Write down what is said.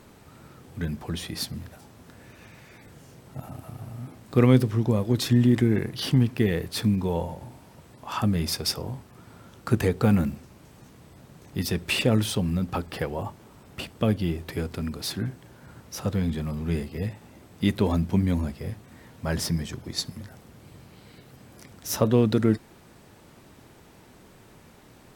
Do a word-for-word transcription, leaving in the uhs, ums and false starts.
우리는 볼 수 있습니다. 그럼에도 불구하고 진리를 힘있게 증거함에 있어서 그 대가는 이제 피할 수 없는 박해와 핍박이 되었던 것을 사도행전은 우리에게 이 또한 분명하게 말씀해 주고 있습니다. 사도들을